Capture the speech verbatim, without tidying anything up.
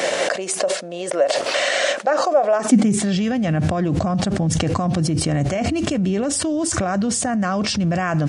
Christoph Miesler. Bachova vlastita istraživanja na polju kontrapunske kompozicione tehnike bila su u skladu sa naučnim radom